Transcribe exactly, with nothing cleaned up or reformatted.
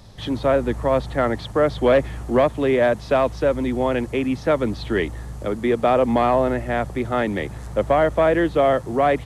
Side of the Crosstown Expressway, roughly at South seventy-one and eighty-seventh Street. That would be about a mile and a half behind me. The firefighters are right